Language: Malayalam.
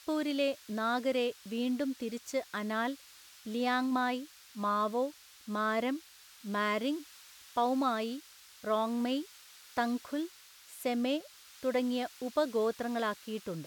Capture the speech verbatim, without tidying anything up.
നാഗ്പൂരിലെ നാഗരെ വീണ്ടും തിരിച്ച് അനാൽ, ലിയാങ്മായി, മാവോ, മാരം, മാരിംഗ്, പൗമായി, റോങ്മെയ്, തങ്ഖുൽ, സെമെ തുടങ്ങിയ ഉപഗോത്രങ്ങളാക്കിയിട്ടുണ്ട്.